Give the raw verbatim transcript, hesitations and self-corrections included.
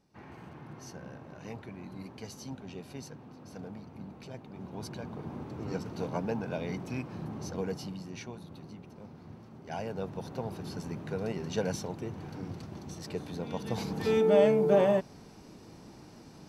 Ça, rien que les, les castings que j'ai fait, ça m'a mis une claque, mais une grosse claque. Quoi. Ça te ramène à la réalité, ça relativise les choses. Tu te dis, putain, il n'y a rien d'important en fait, ça c'est des conneries, il y a déjà la santé. C'est ce qu'il y a de plus important.